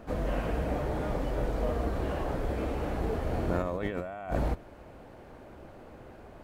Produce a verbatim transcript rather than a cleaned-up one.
Oh, look at that.